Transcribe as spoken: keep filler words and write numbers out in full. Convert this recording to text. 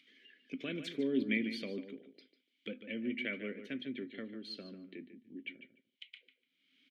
The planet's core is made of solid gold, but every traveler attempting to recover some did return.